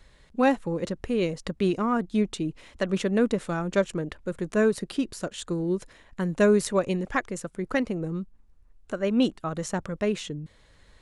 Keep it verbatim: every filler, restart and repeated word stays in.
Wherefore it appears to be our duty that we should notify our judgment both to those who keep such schools and those who are in the practice of frequenting them, that they meet our disapprobation.